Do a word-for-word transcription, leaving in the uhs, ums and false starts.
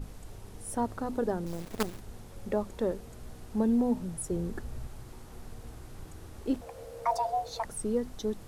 ਸਾਬਕਾ ਪ੍ਰਧਾਨ ਮੰਤਰੀ ਡਾਕਟਰ ਮਨਮੋਹਨ ਸਿੰਘ ਇੱਕ ਅਜਿਹੀ ਸ਼ਖਸੀਅਤ ਜੋ